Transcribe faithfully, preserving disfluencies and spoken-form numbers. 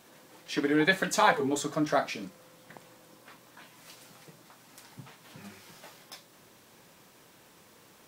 Should we do a different type of muscle contraction?